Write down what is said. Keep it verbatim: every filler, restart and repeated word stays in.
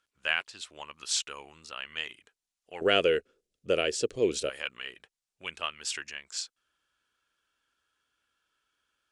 That is one of the stones I made. Or rather, that I supposed I had made, went on Mister Jenks.